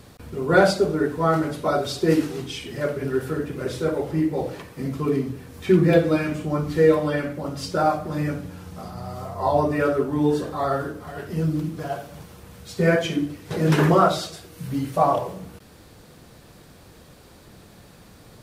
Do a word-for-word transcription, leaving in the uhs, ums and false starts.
The rest of the requirements by the state, which have been referred to by several people, including two headlamps, one tail lamp, one stop lamp, uh, all of the other rules are, are in that statute and must be followed.